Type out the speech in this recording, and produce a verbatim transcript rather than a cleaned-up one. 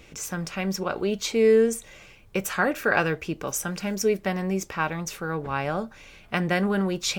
Sometimes what we choose, it's hard for other people. Sometimes we've been in these patterns for a while, and then when we